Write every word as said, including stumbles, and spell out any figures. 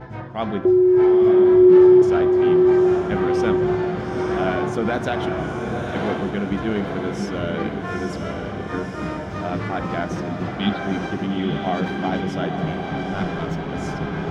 probably the side team ever assembled. Uh, so that's actually what we're going to be doing for this uh, for this uh, podcast, and basically giving you our five-a-side team.